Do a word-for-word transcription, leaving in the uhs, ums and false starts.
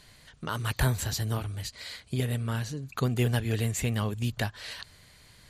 a matanzas enormes y además con, de una violencia inaudita.